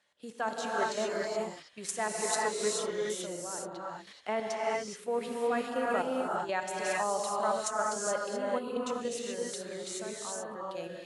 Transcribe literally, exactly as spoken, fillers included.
He thought you were dead. You sat here so rigid and so white. And, and before he quite gave up, he asked us all to promise not to let anyone into this room till your son Oliver came.